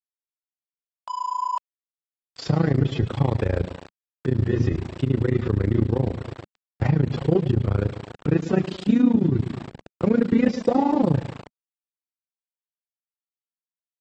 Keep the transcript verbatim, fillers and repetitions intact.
Sorry I missed your call, Dad. Been busy, getting ready for my new role. I haven't told you about it, but it's like huge. I'm going to be a star.